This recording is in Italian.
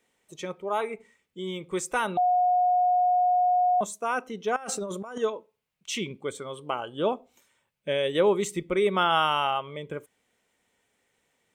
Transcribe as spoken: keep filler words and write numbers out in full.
naturali in quest'anno sono stati già, se non sbaglio, cinque se non sbaglio. Eh, li avevo visti prima mentre